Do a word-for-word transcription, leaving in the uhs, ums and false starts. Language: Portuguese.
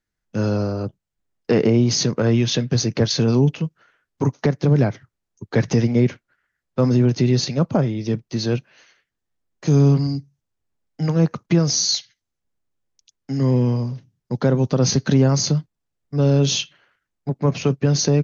Ah, é- aí, se- aí eu sempre pensei que quero ser adulto porque quero trabalhar, porque quero ter dinheiro para me divertir e assim, opá, e devo dizer que hum, não é que pense no, no quero voltar a ser criança, mas o que uma pessoa pensa é